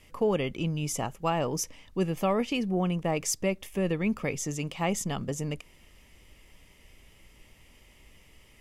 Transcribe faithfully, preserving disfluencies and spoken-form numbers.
recorded in New South Wales, with authorities warning they expect further increases in case numbers in the